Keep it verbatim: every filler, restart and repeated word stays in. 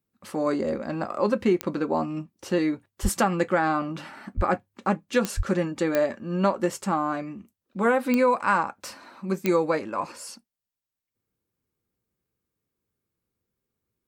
for you, and other people be the one to to stand the ground. But I, I just couldn't do it, not this time. Wherever you're at with your weight loss,